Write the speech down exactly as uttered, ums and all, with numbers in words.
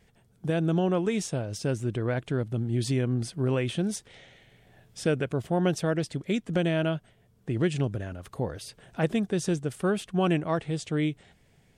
than the Mona Lisa, says the director of the museum's relations. Said the performance artist who ate the banana, the original banana, of course. I think this is the first one in art history